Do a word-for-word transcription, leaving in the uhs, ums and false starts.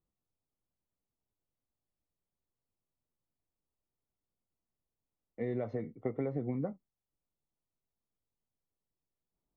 Eh, la, se- creo que la segunda.